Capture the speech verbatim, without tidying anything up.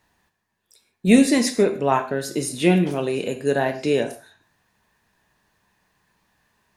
Using script blockers is generally a good idea.